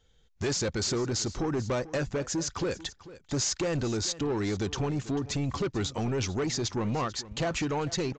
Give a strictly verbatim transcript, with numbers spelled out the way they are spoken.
This episode is supported by F X's Clipped, the scandalous story of the twenty fourteen Clippers owner's racist remarks captured on tape